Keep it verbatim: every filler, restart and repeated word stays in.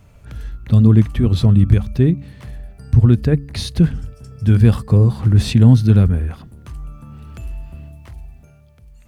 Dans nos lectures en liberté, pour le texte de Vercors, Le silence de la mer.